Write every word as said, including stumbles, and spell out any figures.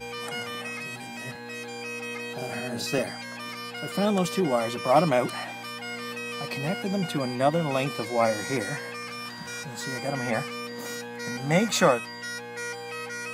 There's there. So I found those two wires, I brought them out, I connected them to another length of wire here. You can see I got them here. And make sure